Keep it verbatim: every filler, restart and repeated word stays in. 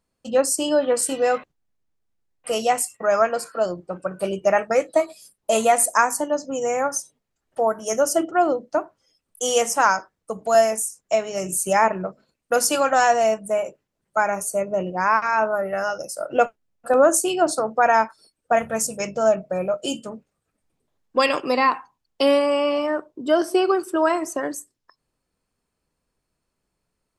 yo sigo, yo sí veo que ellas prueban los productos, porque literalmente ellas hacen los videos poniéndose el producto y esa tú puedes evidenciarlo. No sigo nada de, de- para ser delgado ni nada de eso. Lo que más sigo son para, para el crecimiento del pelo. ¿Y tú? Bueno, mira, eh, yo sigo influencers